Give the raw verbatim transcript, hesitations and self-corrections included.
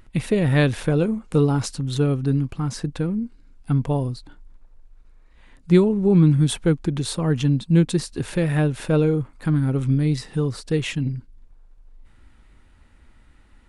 A fair-haired fellow, the last observed in a placid tone, and paused. The old woman who spoke to the sergeant noticed a fair-haired fellow coming out of Maze Hill Station.